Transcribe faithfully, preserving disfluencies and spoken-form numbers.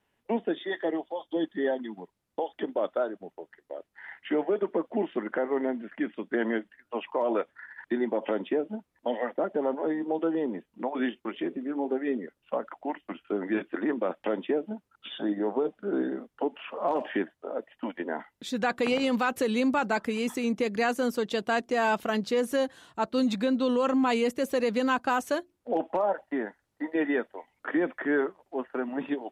Nu sunt cei care au fost doi trei ani în urmă. S-au schimbat, tare mult s-au schimbat. Și eu văd după cursurile care noi ne-am deschis, ne-am deschis o școală de limba franceză, majoritatea la noi moldoveni. nouăzeci la sută din moldoveni fac cursuri să învețe limba franceză și eu văd tot altfel atitudinea. Și dacă ei învață limba, dacă ei se integrează în societatea franceză, atunci gândul lor mai este să revină acasă? O parte, tineretul. Cred că o să rămâne o